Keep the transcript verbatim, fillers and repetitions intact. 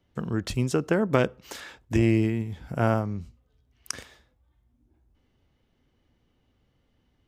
different routines out there, but the um,